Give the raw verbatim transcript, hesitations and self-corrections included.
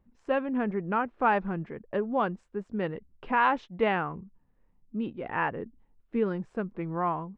Seven hundred, not five hundred. At once, this minute. Cash down. Mitya added, feeling something wrong.